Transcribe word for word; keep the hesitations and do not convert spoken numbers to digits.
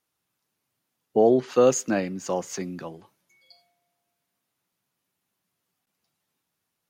All first names are single.